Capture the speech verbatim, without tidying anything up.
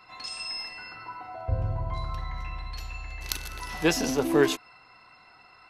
This is the first